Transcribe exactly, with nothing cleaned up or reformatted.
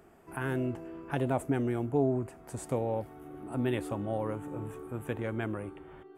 and had enough memory on board to store a minute or more of, of, of video memory.